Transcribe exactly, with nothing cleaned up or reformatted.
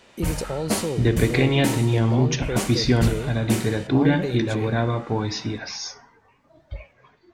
De pequeña tenía mucha afición a la literatura y elaboraba poesías.